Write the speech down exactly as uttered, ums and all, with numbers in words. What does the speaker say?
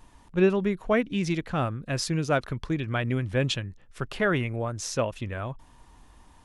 But it'll be quite easy to come as soon as I've completed my new invention for carrying one's self, you know.